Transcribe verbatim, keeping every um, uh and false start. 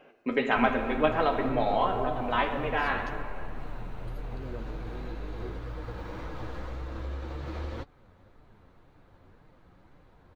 มันเป็นสามัญสำนึกว่าถ้าเราเป็นหมอเราทำร้ายเขาไม่ได้